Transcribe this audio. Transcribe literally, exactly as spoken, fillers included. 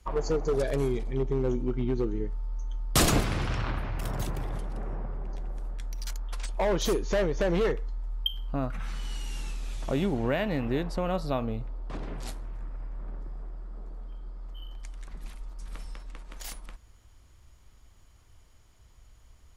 I'm gonna see if there's any anything that we can use over here. Oh shit, Sammy, Sammy here. Huh. Oh, you ran in, dude. Someone else is on me.